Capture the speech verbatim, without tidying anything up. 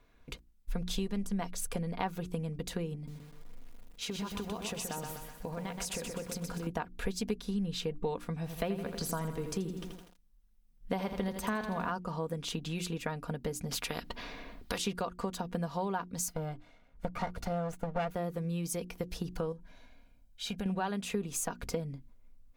from Cuban to Mexican and everything in between. She would have to watch herself, or her next trip would include that pretty bikini she had bought from her favourite designer boutique. There had been a tad more alcohol than she'd usually drank on a business trip, but she'd got caught up in the whole atmosphere, the cocktails, the weather, the music, the people. She'd been well and truly sucked in.